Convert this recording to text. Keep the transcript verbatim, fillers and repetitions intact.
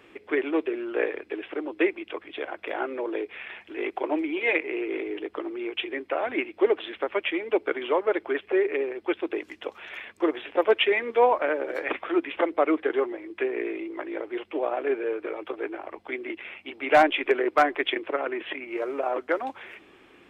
è quello del, dell'estremo debito che, che hanno le, le economie e le economie occidentali, e di quello che si sta facendo per risolvere queste, eh, questo debito. Quello che si sta facendo eh, è quello di stampare ulteriormente in maniera virtuale de, dell'altro denaro, quindi i bilanci delle banche centrali si allargano,